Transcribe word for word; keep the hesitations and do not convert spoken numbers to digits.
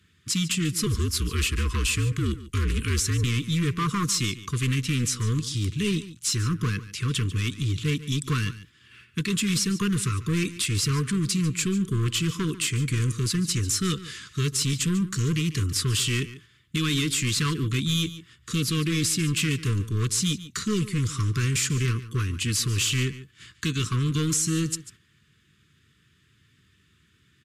机制综合组二十六号宣布，二零二三年一月八号起 ，COVID 十九 从乙类甲管调整为乙类乙管。而根据相关的法规，取消入境中国之后全员核酸检测和集中隔离等措施。另外，也取消五个一、客座率限制等国际客运航班数量管制措施。各个航空公司